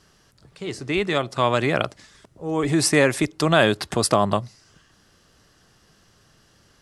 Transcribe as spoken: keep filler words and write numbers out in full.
Okej, så det är idealt att ha varierat. Och hur ser fittorna ut på stan då?